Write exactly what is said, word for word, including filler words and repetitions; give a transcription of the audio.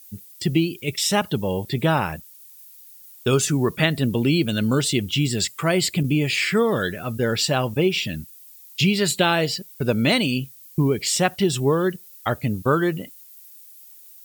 to be acceptable to God. Those who repent and believe in the mercy of Jesus Christ can be assured of their salvation. Jesus dies for the many who accept his word, are converted,